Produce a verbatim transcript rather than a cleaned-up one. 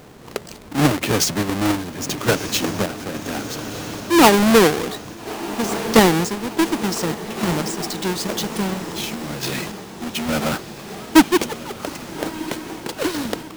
No one cares to be reminded of his decrepitude, that fair damsel. My lord, his damsel would never be so callous as to do such a thing. Sure is he. Would you ever?